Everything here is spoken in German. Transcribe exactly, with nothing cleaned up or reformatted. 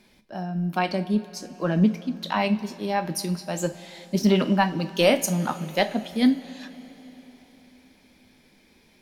ähm, weitergibt oder mitgibt eigentlich eher, beziehungsweise nicht nur den Umgang mit Geld, sondern auch mit Wertpapieren.